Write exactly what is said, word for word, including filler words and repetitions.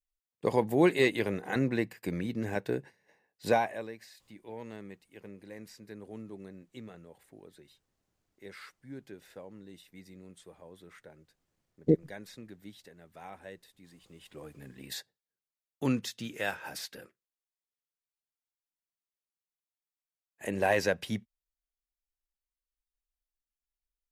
Doch obwohl er ihren Anblick gemieden hatte, sah Alex die Urne mit ihren glänzenden Rundungen immer noch vor sich. Er spürte förmlich, wie sie nun zu Hause stand, mit dem ganzen Gewicht einer Wahrheit, die sich nicht leugnen ließ und die er hasste. Ein leiser Piep